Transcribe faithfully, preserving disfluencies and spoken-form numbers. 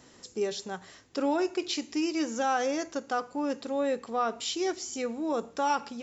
успешно. Тройка, четыре за это такое, троек вообще всего так